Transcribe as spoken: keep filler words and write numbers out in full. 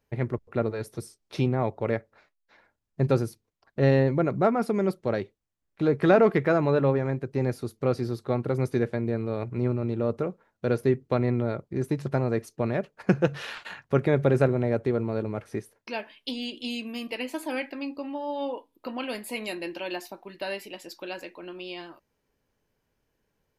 Ejemplo claro de esto es China o Corea. Entonces, eh, bueno, va más o menos por ahí. Cl- claro que cada modelo obviamente tiene sus pros y sus contras, no estoy defendiendo ni uno ni lo otro, pero estoy poniendo, estoy tratando de exponer por qué me parece algo negativo el modelo marxista. Claro, y, y me interesa saber también cómo, cómo lo enseñan dentro de las facultades y las escuelas de economía.